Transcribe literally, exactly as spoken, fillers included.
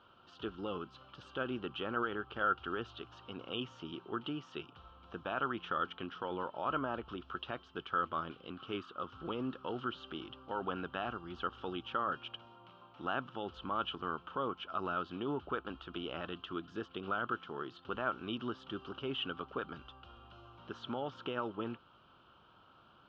Resistive loads to study the generator characteristics in A C or D C. The battery charge controller automatically protects the turbine in case of wind overspeed or when the batteries are fully charged. LabVolt's modular approach allows new equipment to be added to existing laboratories without needless duplication of equipment. The small-scale wind